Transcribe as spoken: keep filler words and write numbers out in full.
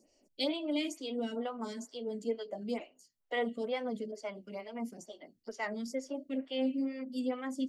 El inglés sí lo hablo más y lo entiendo también, pero el coreano, yo no sé, el coreano me fascina. O sea, no sé si es porque es un idioma así